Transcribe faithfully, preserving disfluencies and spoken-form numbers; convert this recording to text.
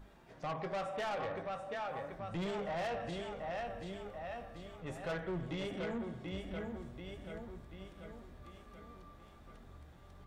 तो आपके पास क्या आ गया? आपके पास क्या आ गया? D H D H D H equal to D U D U D U D you